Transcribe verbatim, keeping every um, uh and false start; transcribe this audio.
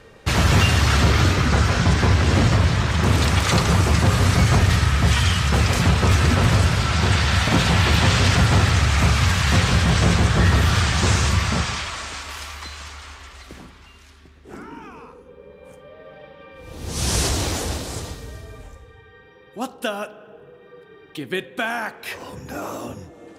What the? Give it back! Calm down.